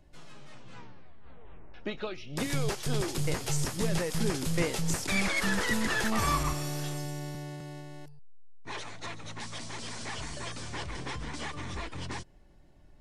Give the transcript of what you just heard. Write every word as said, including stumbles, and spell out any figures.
Because you too fits where the glue fits.